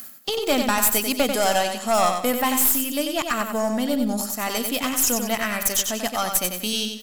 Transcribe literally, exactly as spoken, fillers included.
این دلبستگی به دارایی‌ها به وسیله عوامل مختلفی از جمله ارزش‌های عاطفی،